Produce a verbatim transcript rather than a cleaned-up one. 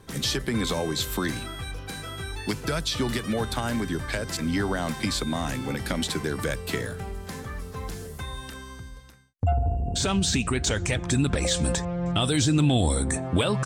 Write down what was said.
and shipping is always free. With Dutch, you'll get more time with your pets and year-round peace of mind when it comes to their vet care. Some secrets are kept in the basement, others in the morgue. Welcome.